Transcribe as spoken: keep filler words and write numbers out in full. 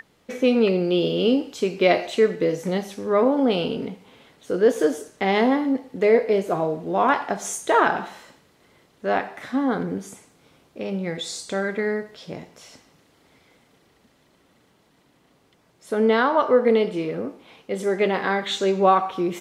Everything you need to get your business rolling. So this is, and there is a lot of stuff that comes in your starter kit. So now what we're going to do is we're going to actually walk you